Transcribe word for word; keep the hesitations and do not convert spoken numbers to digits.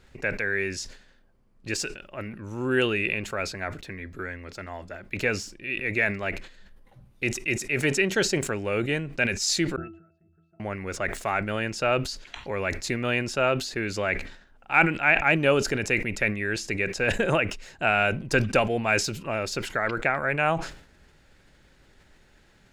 that there is just a, a really interesting opportunity brewing within all of that. Because again, like it's it's if it's interesting for Logan, then it's super interesting for someone with like five million subs or like two million subs who's like, I don't I, I know it's going to take me ten years to get to like uh to double my uh, subscriber count right now.